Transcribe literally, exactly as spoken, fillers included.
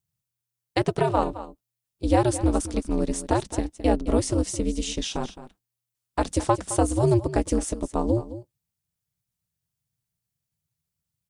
«Это провал!» — яростно воскликнула Рестартер и отбросила всевидящий шар. Артефакт со звоном покатился по полу,